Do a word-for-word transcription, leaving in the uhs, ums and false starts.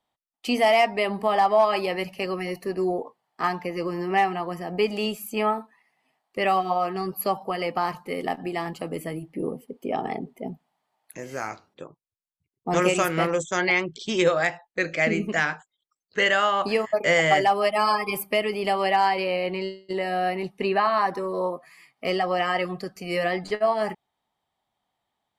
Ci sarebbe un po' la voglia perché, come hai detto tu, anche secondo me è una cosa bellissima, però non so quale parte della bilancia pesa di più, effettivamente. Esatto. Non lo Anche so, non lo rispetto. so neanch'io, eh, per carità, però Io vorrei eh, lavorare, spero di lavorare nel, nel privato e lavorare un tot di ore al giorno.